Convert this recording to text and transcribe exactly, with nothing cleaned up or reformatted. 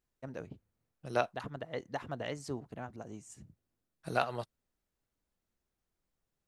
جامد قوي. لا. ده احمد ع... ده احمد عز وكريم عبد العزيز. لا ما